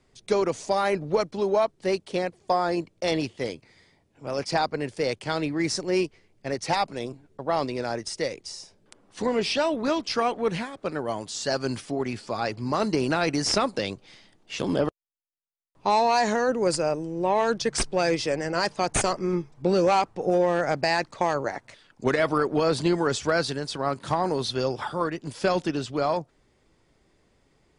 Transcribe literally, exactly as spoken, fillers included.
go to find what blew up, they can't find anything. Well, it's happened in Fayette County recently, and it's happening around the United States. For Michelle Wiltrout, what happened around seven forty-five Monday night is something she'll never. All I heard was a large explosion, and I thought something blew up or a bad car wreck. Whatever it was, numerous residents around Connellsville heard it and felt it as well.